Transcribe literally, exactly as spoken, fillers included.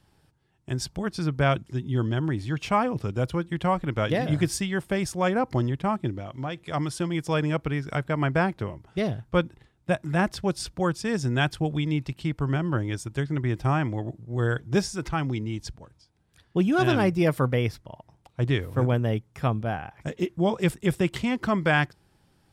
And sports is about the, your memories, your childhood. That's what you're talking about. Yeah. You, you could see your face light up when you're talking about Mike. I'm assuming it's lighting up, but he's, I've got my back to him. Yeah. But that that's what sports is, and that's what we need to keep remembering, is that there's going to be a time where where this is a time we need sports. Well, you have and an idea for baseball. I do. For when they come back. It, well, if if they can't come back